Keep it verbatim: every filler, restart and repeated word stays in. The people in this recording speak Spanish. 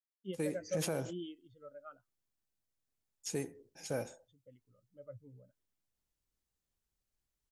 Y este sí, caso esa es. Y, y se lo regala. Sí, esa es. Es un película, me parece muy buena.